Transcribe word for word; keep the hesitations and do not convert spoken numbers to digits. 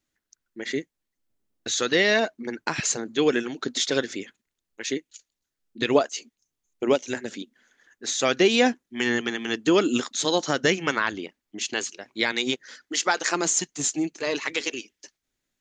ماشي. السعوديه من احسن الدول اللي ممكن تشتغل فيها. ماشي. دلوقتي، في الوقت اللي احنا فيه، السعوديه من من من الدول اللي اقتصاداتها دايما عاليه مش نازله. يعني ايه؟ مش بعد خمس ست سنين تلاقي الحاجه غليت.